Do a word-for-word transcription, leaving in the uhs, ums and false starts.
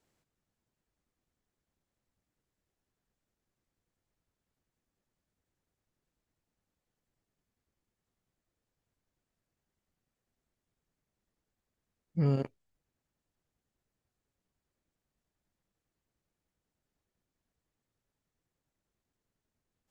Hum,